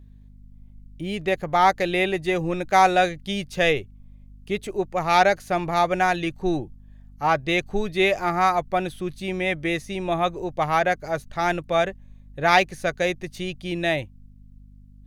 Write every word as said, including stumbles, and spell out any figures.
ई देखबाक लेल जे हुनका लग की छै, किछु उपहारक सम्भावना लिखू, आ देखू जे अहाँ अपन सूचीमे बेसी महग उपहारक स्थान पर राखि सकैत छी कि नहि।